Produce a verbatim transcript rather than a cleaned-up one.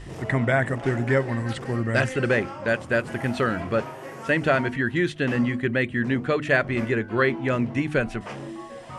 to come back up there to get one of those quarterbacks. That's the debate. That's that's the concern. But same time, if you're Houston and you could make your new coach happy and get a great young defensive